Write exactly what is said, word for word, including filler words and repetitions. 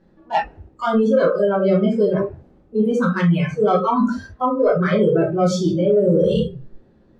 แบบกรณีที่แบบเออเรายังไม่เคยแบบมีเพศสัมพันธ์เนี่ยคือเราต้องต้องตรวจไหมหรือแบบเราฉีดได้เลย